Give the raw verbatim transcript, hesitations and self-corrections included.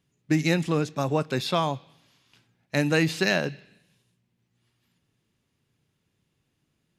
be influenced by what they saw. And they said,